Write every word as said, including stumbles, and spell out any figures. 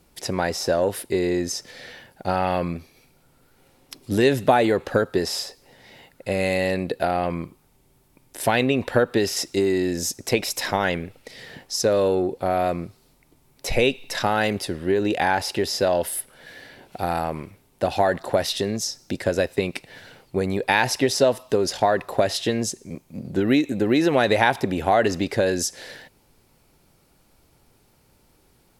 to myself is um, live by your purpose. And um, finding purpose is, it takes time. So um, take time to really ask yourself um, the hard questions, because I think when you ask yourself those hard questions, the re- the reason why they have to be hard is because